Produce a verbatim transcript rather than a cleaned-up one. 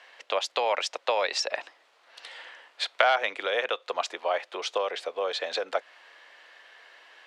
vaihtua storista toiseen? Päähenkilö ehdottomasti vaihtuu storista toiseen sen takia.